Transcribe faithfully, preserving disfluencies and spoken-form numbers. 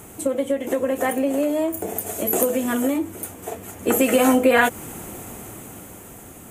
छोटे छोटे टुकड़े कर लिए हैं। इसको भी हमने इसी गेहूं के आटे